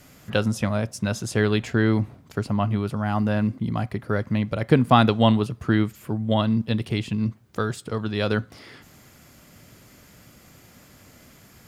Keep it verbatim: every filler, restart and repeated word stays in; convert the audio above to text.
It doesn't seem like it's necessarily true. For someone who was around then, you might could correct me, but I couldn't find that one was approved for one indication first over the other.